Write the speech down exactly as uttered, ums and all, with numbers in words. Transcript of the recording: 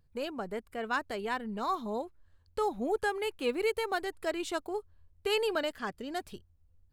તે મદદ કરવા તૈયાર ન હોવ તો હું તમને કેવી રીતે મદદ કરી શકું તેની મને ખાતરી નથી.